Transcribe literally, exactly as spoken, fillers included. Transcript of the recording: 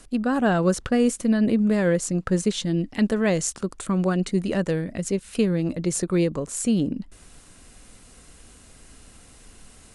Ibarra was placed in an embarrassing position, and the rest looked from one to the other as if fearing a disagreeable scene.